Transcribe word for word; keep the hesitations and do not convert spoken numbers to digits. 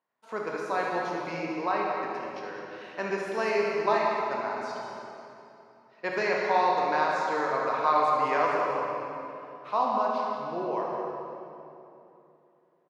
for the disciple to be like the teacher, and the slave like the master. If they have called the master of the house Beelzebub, how much more